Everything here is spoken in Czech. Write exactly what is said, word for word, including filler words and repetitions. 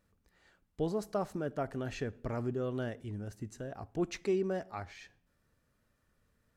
Pozastavme tak naše pravidelné investice a počkejme až